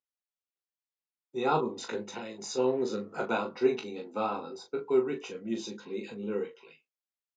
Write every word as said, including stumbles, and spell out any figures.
The albums contained songs about drinking and violence but were richer musically and lyrically.